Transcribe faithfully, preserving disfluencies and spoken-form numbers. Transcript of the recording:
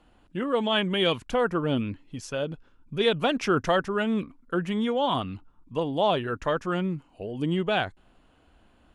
"You remind me of Tartarin," he said. "The adventure Tartarin urging you on, the lawyer Tartarin holding you back."